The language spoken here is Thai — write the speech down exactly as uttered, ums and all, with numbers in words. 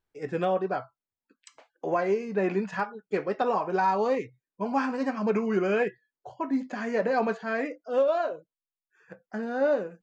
เอเทอร์นอลที่แบบเอาไว้ในลิ้นชักเก็บไว้ตลอดเวลาเว้ยว่างๆแล้วก็ยังเอามาดูอยู่เลยโคตรดีใจอ่ะได้เอามาใช้เออเออ